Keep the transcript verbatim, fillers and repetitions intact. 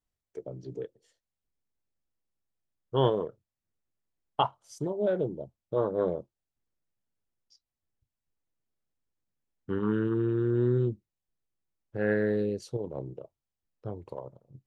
って感じで。うん。あ、スノボやるんだ。うんうん。うーん。へえ、そうなんだ。なんか、